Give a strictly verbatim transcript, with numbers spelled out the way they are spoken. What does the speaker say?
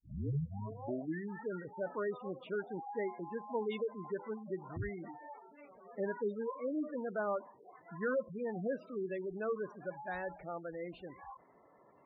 believe in the separation of church and state. They just believe it in different degrees. And if they knew anything about European history, they would know this is a bad combination.